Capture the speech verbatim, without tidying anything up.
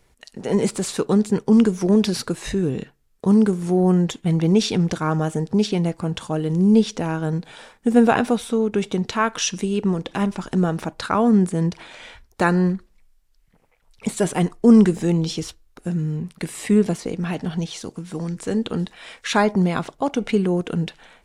dann ist das für uns ein ungewohntes Gefühl. Ungewohnt, wenn wir nicht im Drama sind, nicht in der Kontrolle, nicht darin. Nur wenn wir einfach so durch den Tag schweben und einfach immer im Vertrauen sind, dann ist das ein ungewöhnliches ähm, Gefühl, was wir eben halt noch nicht so gewohnt sind und schalten mehr auf Autopilot und